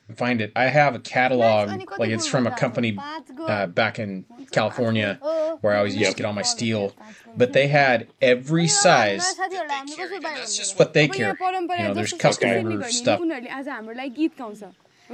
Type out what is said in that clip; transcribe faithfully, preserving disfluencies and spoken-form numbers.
Find it. I have a catalog, like it's from a company uh, back in California where I always used to get all my steel, but they had every size that they carried, and that's just what they carry. You know, there's custom order stuff.